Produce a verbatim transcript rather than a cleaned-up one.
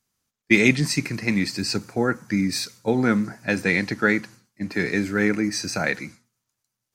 The agency continues to support these Olim as they integrate into Israeli society.